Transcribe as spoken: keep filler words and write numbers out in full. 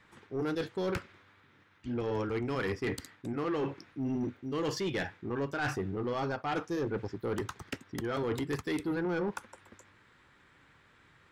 un underscore, lo, lo ignore, es decir, no lo, no lo siga, no lo trace, no lo haga parte del repositorio. Si yo hago git status de nuevo,